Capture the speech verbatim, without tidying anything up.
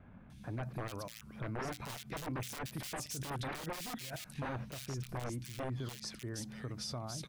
And that's my role. So my part isn't the safety stuff to do with the algorithm. Yeah. My stuff is the user experience sort of side.